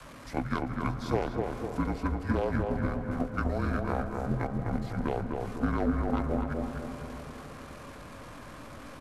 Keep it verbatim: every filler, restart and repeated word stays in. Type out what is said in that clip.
S'havia realitzat, però sentiable lo que no era una curiosidad, era un remordimiento.